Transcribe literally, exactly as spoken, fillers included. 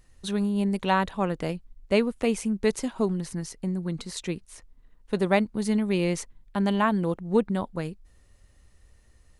ringing in the glad holiday, they were facing bitter homelessness in the winter streets, for the rent was in arrears and the landlord would not wait.